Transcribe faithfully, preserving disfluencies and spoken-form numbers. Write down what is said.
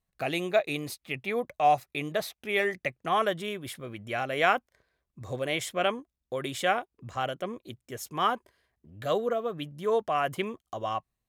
Kalinga institute of industrial technology विश्वविद्यालयात्, भुवनेश्वरम्, ओडिशा, भारतम् इत्यस्मात् गौरवविद्योपाधिम् अवाप्त्।